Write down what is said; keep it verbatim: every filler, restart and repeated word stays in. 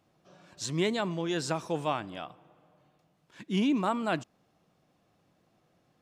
Zmieniam moje zachowania i mam nadzieję,